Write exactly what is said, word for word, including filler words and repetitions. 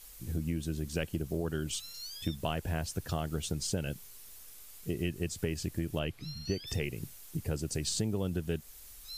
who uses executive orders to bypass the Congress and Senate. It, it's basically like dictating, because it's a single individual